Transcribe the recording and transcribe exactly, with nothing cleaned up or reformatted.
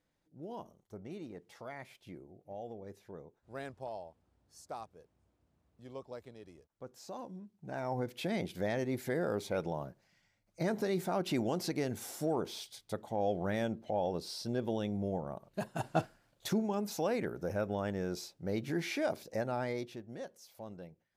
One, the media trashed you all the way through. Rand Paul, stop it. You look like an idiot. But some now have changed. Vanity Fair's headline. Anthony Fauci once again forced to call Rand Paul a sniveling moron. Two months later, the headline is, major shift. N I H admits funding